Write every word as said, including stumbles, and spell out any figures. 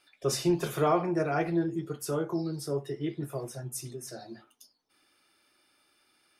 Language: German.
Das Hinterfragen der eigenen Überzeugungen sollte ebenfalls ein Ziel sein.